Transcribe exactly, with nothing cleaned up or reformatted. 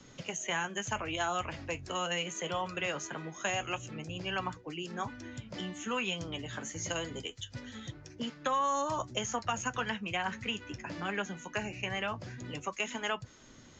que se han desarrollado respecto de ser hombre o ser mujer, lo femenino y lo masculino, influyen en el ejercicio del derecho. Y todo eso pasa con las miradas críticas, ¿no? Los enfoques de género, el enfoque de género